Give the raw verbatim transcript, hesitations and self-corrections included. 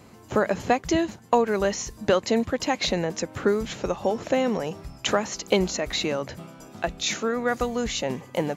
For effective, odorless, built-in protection that's approved for the whole family, trust Insect Shield, a true revolution in the